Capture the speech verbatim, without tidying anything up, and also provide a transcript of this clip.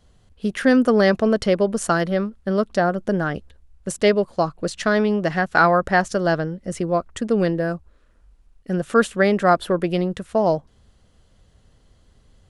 He trimmed the lamp on the table beside him and looked out at the night. The stable clock was chiming the half hour past eleven as he walked to the window, and the first raindrops were beginning to fall.